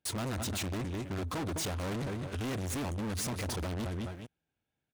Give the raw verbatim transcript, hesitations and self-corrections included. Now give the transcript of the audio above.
intitulé Le camp de Tiaroy, réalisé en mille neuf cent quatre-vingt-huit.